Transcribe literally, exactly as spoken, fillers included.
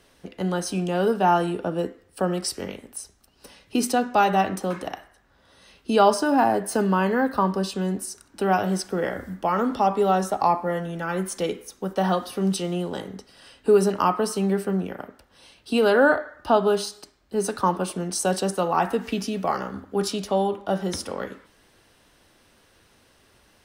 unless you know the value of it from experience. He stuck by that until death. He also had some minor accomplishments throughout his career. Barnum popularized the opera in the United States with the help from Jenny Lind, who was an opera singer from Europe. He later published his accomplishments, such as The Life of P T Barnum, which he told of his story.